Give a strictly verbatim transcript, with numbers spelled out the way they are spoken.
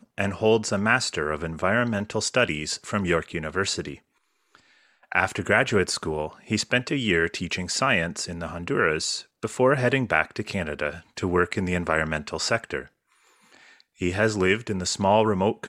and holds a Master of Environmental Studies from York University. After graduate school, he spent a year teaching science in the Honduras before heading back to Canada to work in the environmental sector. He has lived in the small remote